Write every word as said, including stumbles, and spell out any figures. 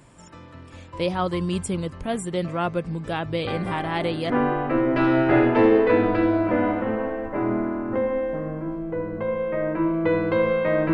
They held a meeting with President Robert Mugabe in Harare yesterday.